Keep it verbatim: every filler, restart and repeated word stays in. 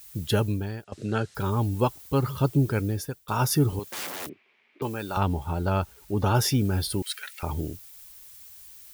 जब मैं अपना काम वक्त पर ख़त्म करने से क़ासिर होता हूँ, तो मैं लामुहाला उदासी महसूस करता हूँ।